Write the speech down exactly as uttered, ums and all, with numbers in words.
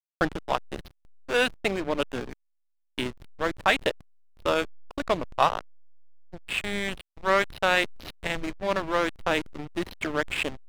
printed like this, first thing we want to do is rotate it. So click on the part, and choose rotate, and we want to rotate in this direction